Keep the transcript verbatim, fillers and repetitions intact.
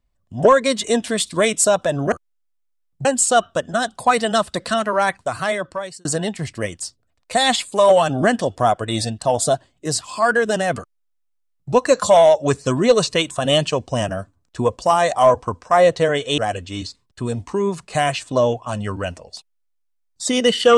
Mortgage interest rates up and rents up, but not quite enough to counteract the higher prices and interest rates. Cash flow on rental properties in Tulsa is harder than ever. Book a call with the Real Estate Financial Planner to apply our proprietary strategies to improve cash flow on your rentals. See the show